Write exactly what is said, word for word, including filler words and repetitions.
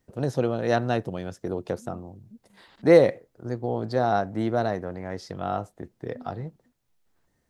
とね、それはやらないと思いますけど、お客さんの。で、でこうじゃあ D 払いでお願いしますって言って、あれ